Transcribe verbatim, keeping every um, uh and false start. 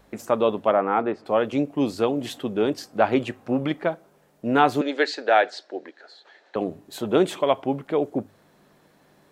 Estadual do Paraná, da história de inclusão de estudantes da rede pública nas universidades públicas. Então, estudante de escola pública ocupando